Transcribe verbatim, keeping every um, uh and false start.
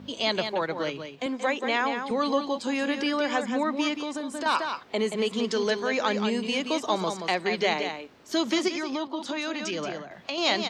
and affordably. And right now, your local Toyota dealer has more vehicles in stock and is making delivery on new vehicles almost every day. So visit your local Toyota dealer and